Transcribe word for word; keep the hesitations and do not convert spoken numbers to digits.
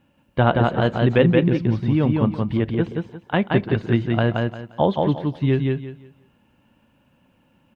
Da es als lebendiges Museum konzipiert ist, eignet es sich als Ausflugsziel.